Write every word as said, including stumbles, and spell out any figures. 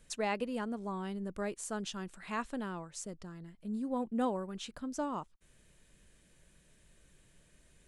"It's Raggedy on the line in the bright sunshine for half an hour," said Dinah, "and you won't know her when she comes off."